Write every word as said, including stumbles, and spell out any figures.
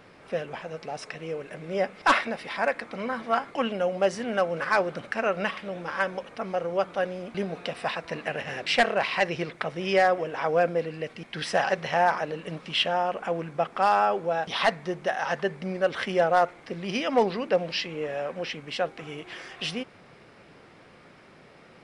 في الوحدات العسكرية والأمنية. احنا في حركة النهضة قلنا وما زلنا ونعاود نكرر، نحن مع مؤتمر وطني لمكافحة الإرهاب. شرح هذه القضية والعوامل التي تساعدها على الانتشار أو البقاء، ويحدد عدد من الخيارات اللي هي موجودة مش مش بشرطه جديد.